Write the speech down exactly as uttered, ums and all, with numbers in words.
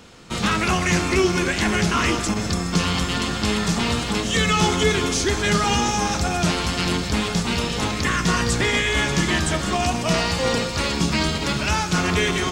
I'm lonely and blue baby every night. You know you didn't treat me right. Now my tears begin to fall. Love, I need you.